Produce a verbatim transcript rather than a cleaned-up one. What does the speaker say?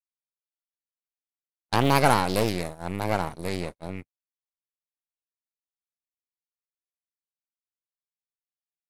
اهم حاجه العقليه، اهم حاجه العقليه، فاهم؟